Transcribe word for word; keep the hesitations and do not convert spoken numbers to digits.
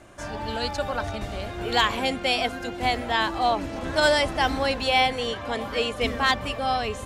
Lo he hecho por la gente, ¿eh? La gente estupenda, oh, todo está muy bien y, y simpático. Y